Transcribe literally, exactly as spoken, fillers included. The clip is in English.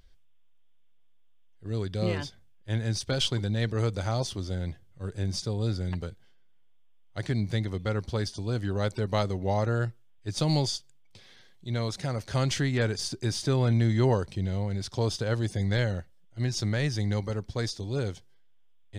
It really does. Yeah. And, and especially the neighborhood the house was in, or and still is in, but I couldn't think of a better place to live. You're right there by the water. It's almost, you know, it's kind of country, yet it's, it's still in New York, you know, and it's close to everything there. I mean, it's amazing. No better place to live.